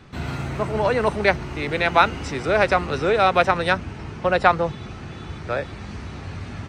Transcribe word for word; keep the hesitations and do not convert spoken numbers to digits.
nó không lỗi nhưng nó không đẹp thì bên em bán chỉ dưới hai trăm, ở dưới ba trăm thôi nhá, hơn hai trăm thôi đấy.